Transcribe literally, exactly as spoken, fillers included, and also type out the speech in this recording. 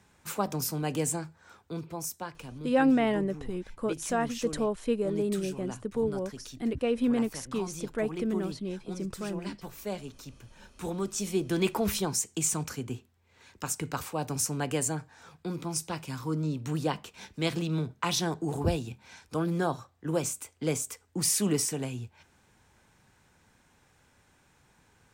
The young man on the poop caught sight of the tall figure leaning against the bulwarks, and it gave him an excuse to break the monotony of his employment. Pour motiver, donner confiance et s'entraider. Parce que parfois, dans son magasin, on ne pense pas qu'à Rosny, Bouillac, Merlimont, Agen ou Rueil, dans le nord, l'ouest, l'est ou sous le soleil.